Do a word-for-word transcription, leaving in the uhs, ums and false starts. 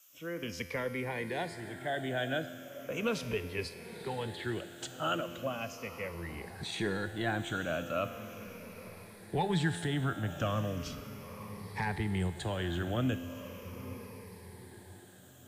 Through. There's a car behind us. There's a car behind us. They must have been just going through a ton of plastic every year. Sure. Yeah, I'm sure it adds up. What was your favorite McDonald's Happy Meal toy? Is there one that